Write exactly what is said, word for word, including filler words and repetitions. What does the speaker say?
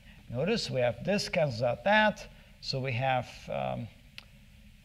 Notice we have this cancels out that, so we have um,